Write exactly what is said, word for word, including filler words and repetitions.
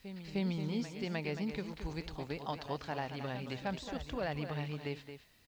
féministes, des magazines que vous pouvez trouver entre autres à la Librairie des Femmes, surtout à la Librairie des